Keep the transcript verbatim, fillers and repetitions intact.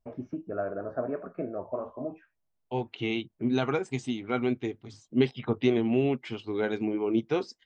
X sitio, la verdad no sabría porque no conozco mucho. Ok, la verdad es que sí, realmente, pues México tiene muchos lugares muy bonitos.